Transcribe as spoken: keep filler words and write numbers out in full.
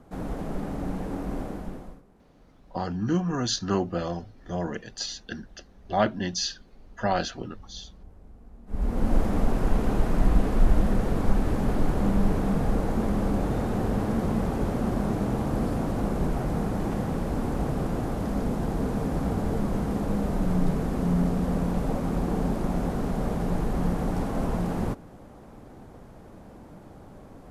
Are numerous Nobel laureates and Leibniz Prize winners.